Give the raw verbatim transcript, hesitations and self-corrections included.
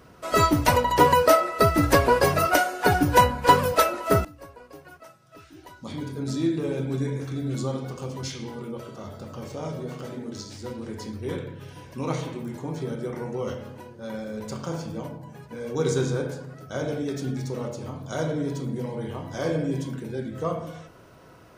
محمد تمزيل، المدير الاقليمي وزاره الثقافه والشباب والرياضه قطاع الثقافه باقاليم ورزازات ورتنغير. نرحب بكم في هذه الربوع الثقافيه. ورزازات عالميه بتراثها، عالميه بنورها، عالميه كذلك